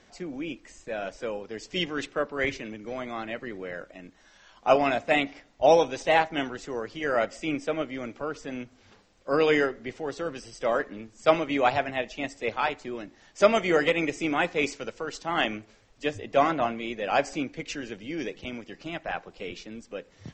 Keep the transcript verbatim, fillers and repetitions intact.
two weeks. Uh, so there's feverish preparation been going on everywhere. And I want to thank all of the staff members who are here. I've seen some of you in person earlier before services start, and some of you I haven't had a chance to say hi to, and some of you are getting to see my face for the first time. Just it dawned on me that I've seen pictures of you that came with your camp applications, but